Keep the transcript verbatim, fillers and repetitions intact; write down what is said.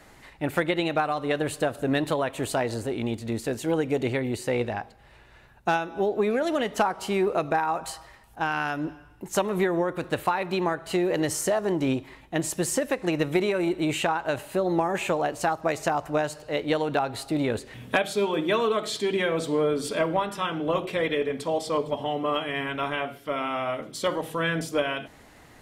and forgetting about all the other stuff, the mental exercises that you need to do. So it's really good to hear you say that. Um, well, we really want to talk to you about um, some of your work with the five D Mark two and the seven D, and specifically the video you shot of Phil Marshall at South by Southwest at Yellow Dog Studios. Absolutely. Yellow Dog Studios was at one time located in Tulsa, Oklahoma, and I have uh, several friends that